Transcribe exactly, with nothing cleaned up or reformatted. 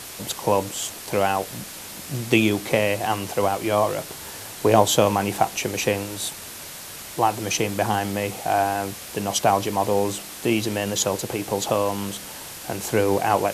clubs throughout the U K and throughout Europe. We also manufacture machines like the machine behind me, uh, the nostalgia models. These are mainly sold to people's homes and through outlet